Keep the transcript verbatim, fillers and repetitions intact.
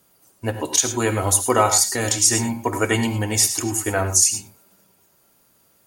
Nepotřebujeme hospodářské řízení pod vedením ministrů financí.